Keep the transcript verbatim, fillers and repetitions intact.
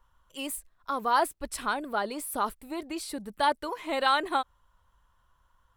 ਇਸ ਆਵਾਜ਼ ਪਛਾਣ ਵਾਲੇ ਸਾਫਟਵੇਅਰ ਦੀ ਸ਼ੁੱਧਤਾ ਤੋਂ ਹੈਰਾਨ ਹਾਂ।